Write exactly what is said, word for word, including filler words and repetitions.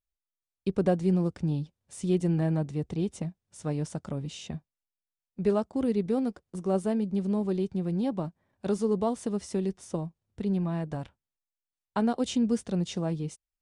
и пододвинула к ней съеденное на две трети свое сокровище. Белокурый ребенок с глазами дневного летнего неба разулыбался во все лицо, принимая дар. Она очень быстро начала есть.